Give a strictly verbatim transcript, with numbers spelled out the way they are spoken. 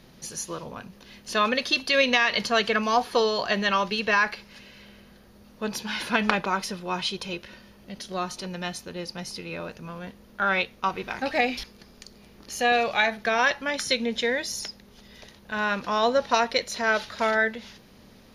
is this little one. So I'm going to keep doing that until I get them all full, and then I'll be back once I find my box of washi tape. It's lost in the mess that is my studio at the moment. Alright, I'll be back. Okay, so I've got my signatures. Um, all the pockets have card